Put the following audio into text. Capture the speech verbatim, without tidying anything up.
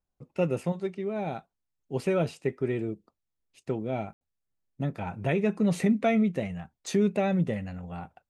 ただその時は、お世話してくれる人が、なんか大学の先輩みたいな、チューターみたいなのが